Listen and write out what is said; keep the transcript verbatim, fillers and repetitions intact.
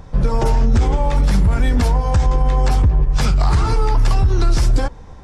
Don't know you anymore.